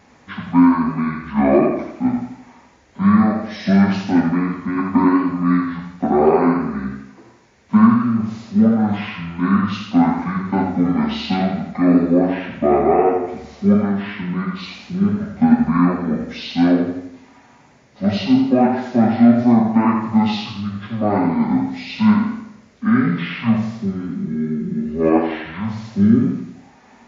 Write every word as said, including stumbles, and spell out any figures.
opções também, tem B R Made Prime, tem funnel chinês para quem está começando, que eu acho barato, funnel chinês fundo também é uma opção. Você pode fazer o overback da seguinte maneira: você enche o, fundo, o roche de fundo,